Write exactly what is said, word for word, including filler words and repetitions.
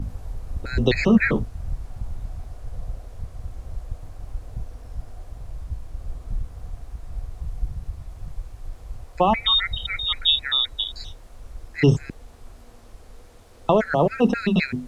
The is I want to tell you